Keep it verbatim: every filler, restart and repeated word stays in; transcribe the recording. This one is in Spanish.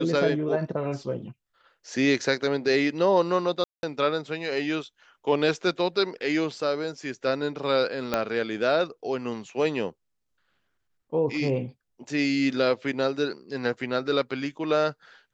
les saben ayuda a entrar al sueño. Sí, exactamente. No, no, no tanto entrar en sueño. Ellos, con este tótem, ellos saben si están en, en la realidad o en un sueño. Ok. Y sí, la final de, en el final de la película,